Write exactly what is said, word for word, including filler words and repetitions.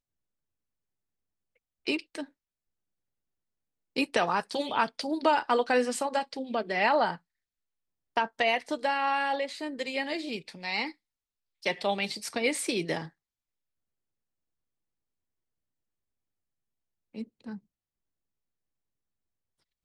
Então, então a tum- a tumba, a localização da tumba dela tá perto da Alexandria no Egito, né? Que é atualmente desconhecida. Então,